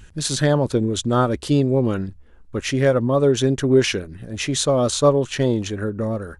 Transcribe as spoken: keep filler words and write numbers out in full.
Missus Hamilton was not a keen woman, but she had a mother's intuition, and she saw a subtle change in her daughter.